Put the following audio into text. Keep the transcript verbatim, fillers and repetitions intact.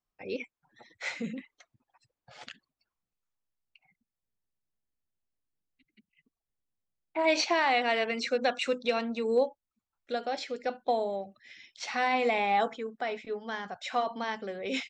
Aí,ใช่ใช่ค่ะจะเป็นชุดแบบชุดย้อนยุคแล้วก็ชุดกระโปรงใช่แล้วผิวไปผิวมาแบบชอบมากเลย